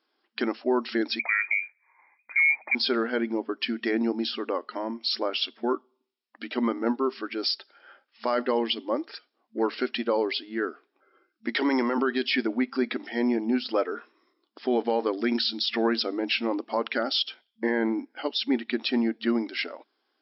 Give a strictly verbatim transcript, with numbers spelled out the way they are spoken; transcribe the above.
can afford fancy, consider heading over to danielmiessler.com slash support to become a member for just five dollars a month or fifty dollars a year. Becoming a member gets you the weekly companion newsletter full of all the links and stories I mentioned on the podcast and helps me to continue doing the show.